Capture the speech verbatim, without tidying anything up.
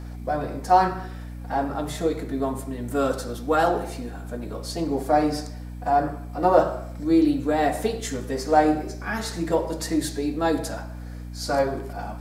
moment in time. Um, I'm sure it could be run from an inverter as well if you have only got single phase. Um, another really rare feature of this lathe is actually got the two-speed motor. So uh,